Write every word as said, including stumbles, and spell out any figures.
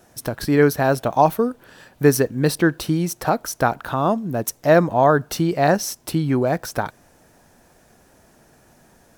Tuxedos has to offer. Visit Mr T's Tux dot com. That's M R T S T U X dot com.